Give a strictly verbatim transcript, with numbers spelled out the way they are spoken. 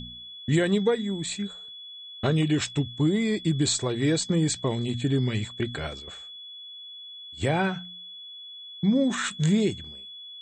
Я не боюсь их. Они лишь тупые и бессловесные исполнители моих приказов. Я муж ведьмы.